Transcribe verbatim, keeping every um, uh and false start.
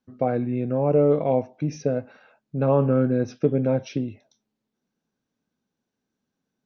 by Leonardo of Pisa, now known as Fibonacci.